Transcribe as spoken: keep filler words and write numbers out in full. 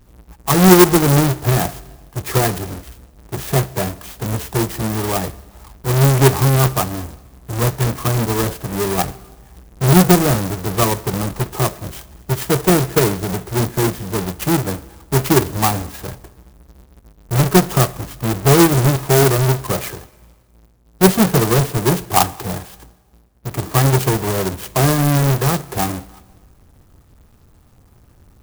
Are you able to move past the tragedies, the setbacks, the mistakes in your life? When you get hung up on them and let them frame the rest of your life? You need to learn to develop the mental toughness. It's the third phase of the three phases of achievement, which is mindset. Mental toughness, the ability to move forward under pressure. Listen to the rest of this podcast. You can find us over at inspiring dot com.